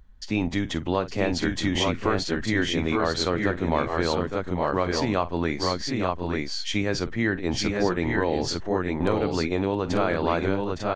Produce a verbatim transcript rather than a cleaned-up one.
due to blood cancer too. She first appeared in the R. Sarthakumar film Ragsiyapolis. She has appeared in supporting roles, notably in Ulatayalida,